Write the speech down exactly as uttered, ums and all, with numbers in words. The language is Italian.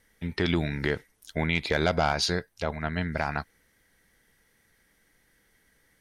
lunghe, uniti alla base da una membrana.